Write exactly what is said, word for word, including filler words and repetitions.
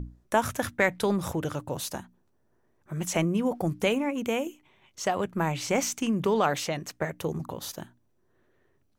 tachtig per ton goederen kosten. Maar met zijn nieuwe containeridee zou het maar zestien dollarcent per ton kosten.